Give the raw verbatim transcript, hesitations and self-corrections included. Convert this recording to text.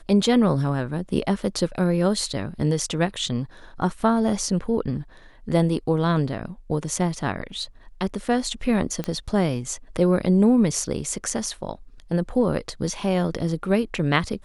In general, however, the efforts of Ariosto in this direction are far less important than the Orlando or the Satires. At the first appearance of his plays, they were enormously successful, and the poet was hailed as a great dramatic